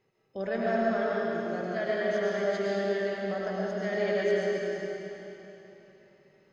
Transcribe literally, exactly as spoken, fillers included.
Horren barruan, gizartearen osagai txikienen batak besteari eransten dio.